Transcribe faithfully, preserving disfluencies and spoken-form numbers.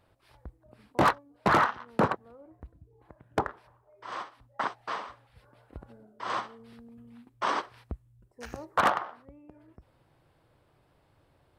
Load. So both of these